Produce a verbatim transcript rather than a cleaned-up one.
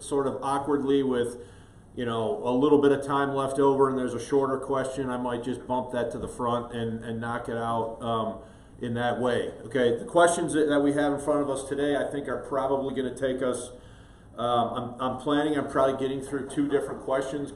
sort of awkwardly with, you know, a little bit of time left over and there's a shorter question, I might just bump that to the front and, and knock it out um, in that way. Okay, the questions that, that we have in front of us today, I think, are probably going to take us, um, I'm, I'm planning on probably getting through two different questions.